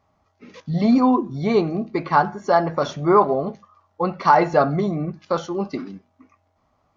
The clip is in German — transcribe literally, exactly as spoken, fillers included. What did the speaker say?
Liu Ying bekannte seine Verschwörung und Kaiser Ming verschonte ihn.